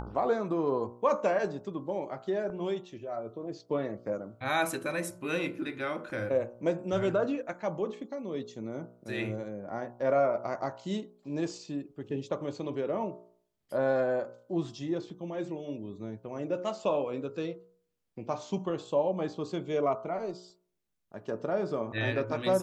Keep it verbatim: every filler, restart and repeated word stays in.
Valendo! Boa tarde, tudo bom? Aqui é noite já, eu tô na Espanha, cara. Ah, você tá na Espanha, que legal, cara. É, mas na Ah, verdade acabou de ficar noite, né? sei. É, a- era a- aqui nesse, porque a gente tá começando o verão, é, os dias ficam mais longos, né? Então ainda tá sol, ainda tem, não tá super sol, mas se você ver lá atrás, aqui atrás, ó, É, ainda tá também